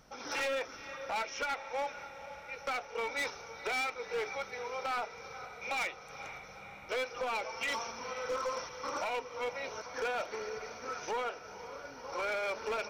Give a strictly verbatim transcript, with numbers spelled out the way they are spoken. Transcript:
așa cum i s-a promis de anul trecut din luna mai. Pentru activ au promis că vor uh, plăti